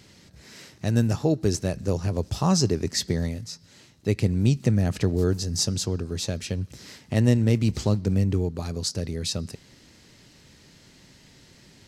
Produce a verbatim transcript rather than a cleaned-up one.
And then the hope is that they'll have a positive experience that can meet them afterwards in some sort of reception, and then maybe plug them into a Bible study or something.